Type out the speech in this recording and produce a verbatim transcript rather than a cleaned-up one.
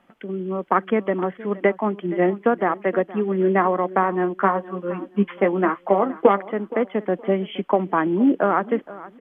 un pachet de măsuri de contingență de a pregăti Uniunea Europeană în cazul lipsei unui acord, cu accent pe cetățeni și companii. Acest